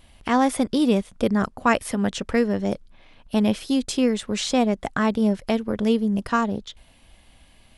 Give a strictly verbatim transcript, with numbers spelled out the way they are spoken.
Alice and Edith did not quite so much approve of it, and a few tears were shed at the idea of Edward leaving the cottage.